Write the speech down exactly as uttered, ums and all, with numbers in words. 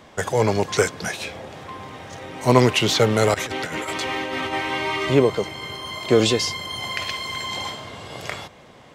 Onu mutlu etmek. Onun için sen merak etme evladım. İyi bakalım. Göreceğiz.